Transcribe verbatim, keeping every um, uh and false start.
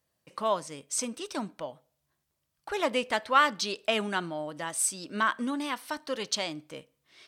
cose, sentite un po'. Quella dei tatuaggi è una moda, sì, ma non è affatto recente.